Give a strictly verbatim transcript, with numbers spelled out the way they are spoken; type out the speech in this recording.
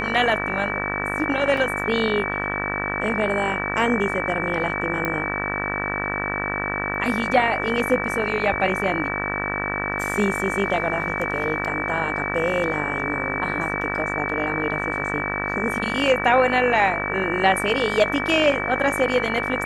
termina lastimando. Es uno de los... Sí, es verdad. Andy se termina lastimando. Ahí ya, en ese episodio ya aparece Andy. Sí, sí, sí, te acordás, viste que él cantaba a capela y no, no sé qué cosa, pero era muy gracioso, sí. Sí, está buena la, la serie. ¿Y a ti qué otra serie de Netflix